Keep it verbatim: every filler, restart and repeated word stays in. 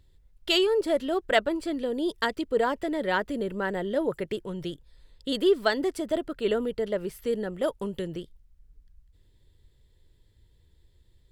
కెయోంఝర్లో ప్రపంచంలోని అతి పురాతన రాతి నిర్మాణాల్లో ఒకటి ఉంది, ఇది వంద చదరపు కిలోమీటర్ల విస్తీర్ణంలో ఉంటుంది.